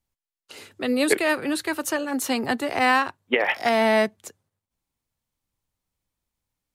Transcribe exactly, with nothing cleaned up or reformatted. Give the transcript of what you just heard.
Men nu skal, jeg, nu skal jeg fortælle dig en ting, og det er, ja. at